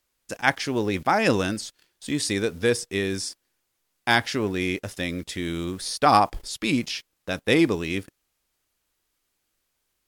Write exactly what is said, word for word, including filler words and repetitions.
actually violence. So you see that this is actually a thing to stop speech that they believe